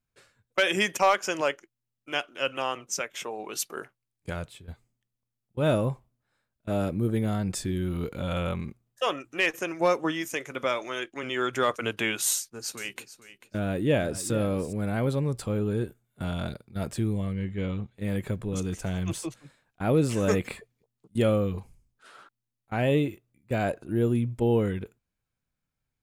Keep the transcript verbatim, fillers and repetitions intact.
But he talks in like a non-sexual whisper. Gotcha. Well, uh, moving on to. Um, so Nathan, what were you thinking about when when you were dropping a deuce this week? This week. Uh, yeah. Uh, so yes. When I was on the toilet, uh, not too long ago, and a couple other times, I was like, "Yo, I got really bored